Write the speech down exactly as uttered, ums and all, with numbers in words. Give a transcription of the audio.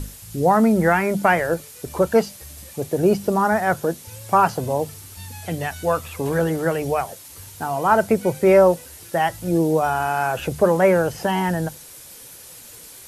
warming, drying fire the quickest with the least amount of effort possible, and that works really, really well. Now, a lot of people feel that you uh, should put a layer of sand in.